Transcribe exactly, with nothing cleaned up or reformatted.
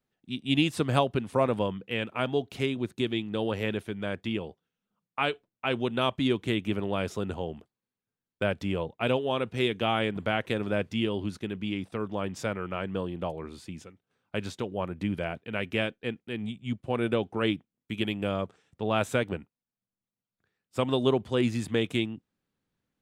You, you need some help in front of him, and I'm okay with giving Noah Hanifin that deal. I I would not be okay giving Elias Lindholm that deal. I don't want to pay a guy in the back end of that deal who's going to be a third-line center nine million dollars a season. I just don't want to do that. And I get, and, and you pointed out great beginning uh, the last segment. Some of the little plays he's making,